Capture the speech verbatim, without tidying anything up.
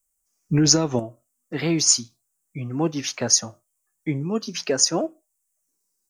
Nous avons réussi une modification. Une modification?